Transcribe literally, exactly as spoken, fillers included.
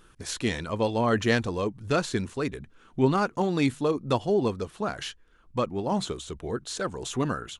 The skin of a large antelope, thus inflated, will not only float the whole of the flesh, but will also support several swimmers.